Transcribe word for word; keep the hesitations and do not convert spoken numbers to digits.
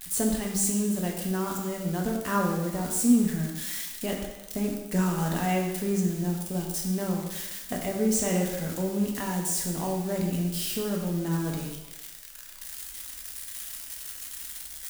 It sometimes seems that I cannot live another hour without seeing her, yet, thank God, I have reason enough left to know that every sight of her only adds to an already incurable malady.